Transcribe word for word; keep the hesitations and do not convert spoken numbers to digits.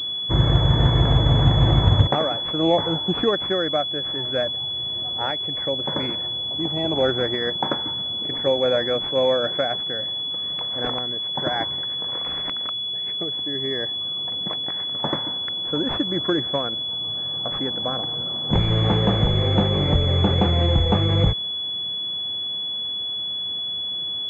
Alright, so the, the short story about this is that I control the speed. These handlebars right here control whether I go slower or faster. And I'm on this track that goes through here. So this should be pretty fun. I'll see you at the bottom.